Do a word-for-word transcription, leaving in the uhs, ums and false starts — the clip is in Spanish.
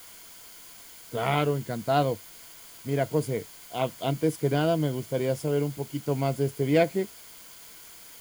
Claro, encantado. Mira, José, a- antes que nada me gustaría saber un poquito más de este viaje.